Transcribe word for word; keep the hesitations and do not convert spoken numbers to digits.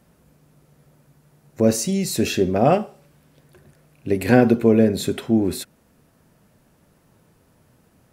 Voici ce schéma. Les grains de pollen se trouvent